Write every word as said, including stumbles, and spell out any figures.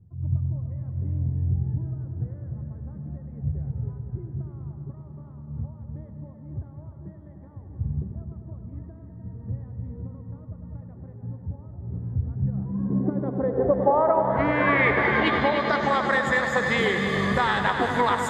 frente do fórum e, e conta com a presença de, da, da população.